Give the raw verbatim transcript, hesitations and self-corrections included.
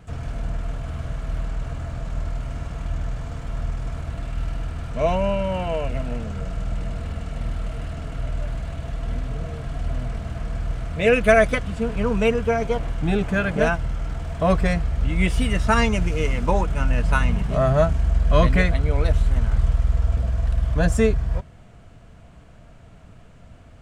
Oh, kamu. Milk Caracat, you know Milk Caracat? Milk Caracat? Yeah. Okay. You, you see the sign of the uh, boat on the sign. Uh huh. Okay. And, and your left. You know. Merci.